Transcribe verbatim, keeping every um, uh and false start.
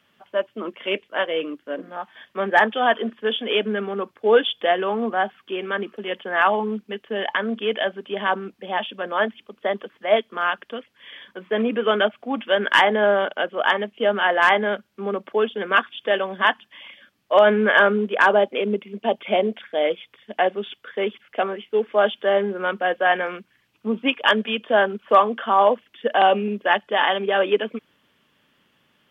setzen und krebserregend sind. Ja. Monsanto hat inzwischen eben eine Monopolstellung, was genmanipulierte Nahrungsmittel angeht. Also die haben beherrscht über neunzig Prozent des Weltmarktes. Es ist ja nie besonders gut, wenn eine, also eine Firma alleine Monopolstellung, eine Machtstellung hat. Und ähm, die arbeiten eben mit diesem Patentrecht. Also sprich, das kann man sich so vorstellen, wenn man bei seinem Musikanbieter einen Song kauft, ähm, sagt er einem, ja, aber jedes